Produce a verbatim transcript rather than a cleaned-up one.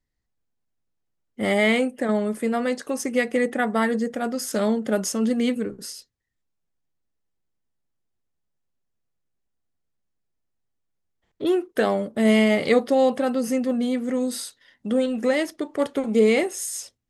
É, então, eu finalmente consegui aquele trabalho de tradução, tradução de livros. Então, é, eu estou traduzindo livros do inglês para o português